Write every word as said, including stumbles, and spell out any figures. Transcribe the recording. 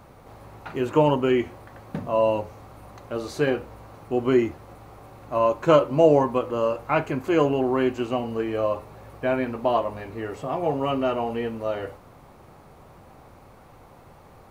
is going to be, uh, as I said, will be uh, cut more, but uh, I can feel little ridges on the uh, down in the bottom in here, so I'm going to run that on in there.